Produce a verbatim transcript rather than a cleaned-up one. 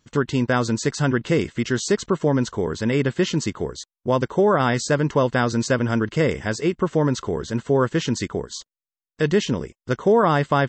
thirteen thousand six hundred K features six performance cores and eight efficiency cores, while the Core i seven twelve thousand seven hundred K has eight performance cores and four efficiency cores. Additionally, the Core i five